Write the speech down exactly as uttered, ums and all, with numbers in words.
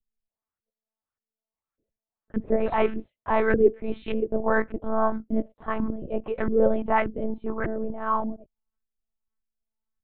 That's great. I I really appreciate the work. Um, and it's timely. It, it really dives into where are we now.